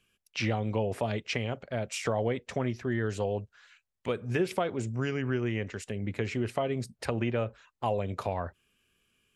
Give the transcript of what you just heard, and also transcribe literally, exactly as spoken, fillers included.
jungle fight champ at strawweight, twenty-three years old. But this fight was really, really interesting because she was fighting Talita Alencar.